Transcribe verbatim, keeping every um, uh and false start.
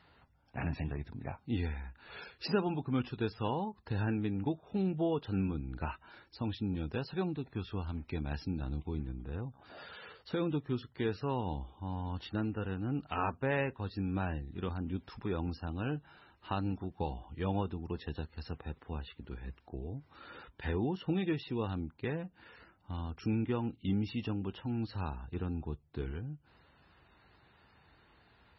라는 생각이 듭니다. 예, 시사본부 금요초대석 대한민국 홍보 전문가 성신여대 서경덕 교수와 함께 말씀 나누고 있는데요. 서경덕 교수께서 어, 지난달에는 아베 거짓말 이러한 유튜브 영상을 한국어, 영어 등으로 제작해서 배포하시기도 했고 배우 송혜교 씨와 함께 어, 중경 임시정부 청사 이런 곳들